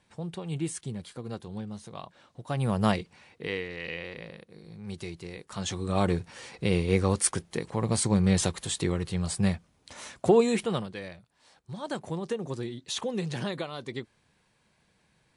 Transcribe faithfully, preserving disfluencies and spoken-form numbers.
本当にリスキーな企画だと思いますが、他にはない、えー、見ていて感触がある、えー、映画を作って、これがすごい名作として言われていますね。こういう人なので、まだこの手のこと仕込んでんじゃないかなって結構